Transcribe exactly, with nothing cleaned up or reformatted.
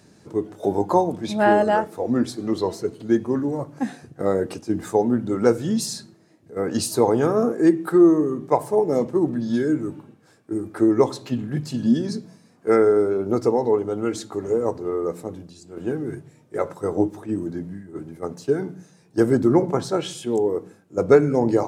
Un peu provocant, puisque voilà. La formule, c'est nos ancêtres les Gaulois, euh, qui était une formule de Lavis, euh, historien, et que parfois on a un peu oublié le, euh, que lorsqu'il l'utilise, euh, notamment dans les manuels scolaires de la fin du dix-neuvième, et, et après repris au début euh, du vingtième, il y avait de longs passages sur euh, la belle langue